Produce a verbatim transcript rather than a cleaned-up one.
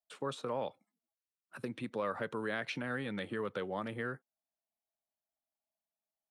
It's worse at all. I think people are hyper-reactionary and they hear what they want to hear.